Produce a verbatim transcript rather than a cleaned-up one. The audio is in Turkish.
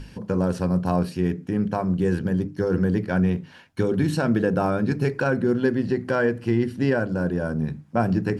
noktalar sana tavsiye ettiğim tam gezmelik, görmelik hani gördüysen bile daha önce tekrar görülebilecek gayet keyifli yerler yani. Bence tek